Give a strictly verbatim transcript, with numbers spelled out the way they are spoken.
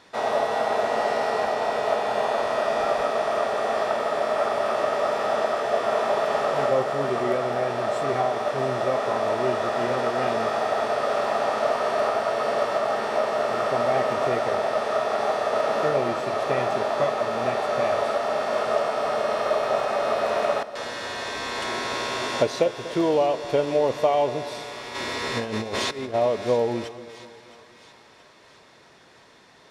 Go through to the other end and see how it cleans up on the ridge at the other end. And come back and take a fairly substantial cut on the next pass. I set the tool out ten more thousandths and we'll see how it goes.